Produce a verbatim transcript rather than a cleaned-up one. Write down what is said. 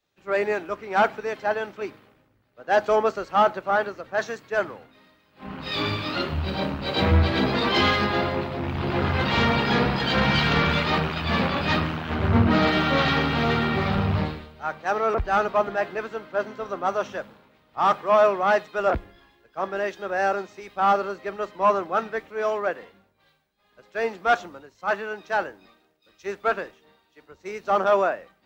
Mediterranean looking out for the Italian fleet. But that's almost as hard to find as the fascist general. Our camera looked down upon the magnificent presence of the mother ship. Ark Royal rides below. The combination of air and sea power that has given us more than one victory already. A strange merchantman is sighted and challenged, but she's British. She proceeds on her way.